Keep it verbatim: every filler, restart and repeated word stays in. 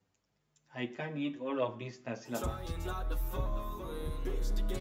I can't eat all of this nasi lemak.